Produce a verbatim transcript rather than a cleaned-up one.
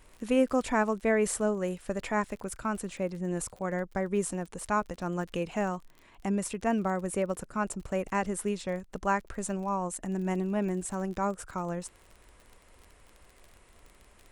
The vehicle traveled very slowly, for the traffic was concentrated in this quarter by reason of the stoppage on Ludgate Hill, and Mister Dunbar was able to contemplate at his leisure the black prison walls and the men and women selling dogs' collars